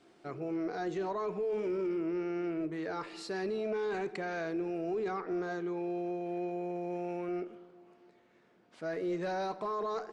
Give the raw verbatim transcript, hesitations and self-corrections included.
لهم أجرهم بأحسن ما كانوا يعملون. فإذا قرأت